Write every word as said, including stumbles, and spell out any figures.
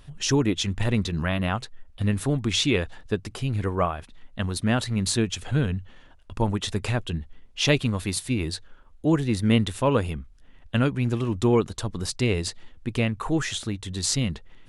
Shoreditch and Paddington ran out and informed Bouchier that the king had arrived and was mounting in search of Herne, upon which the captain, shaking off his fears, ordered his men to follow him, and opening the little door at the top of the stairs, began cautiously to descend,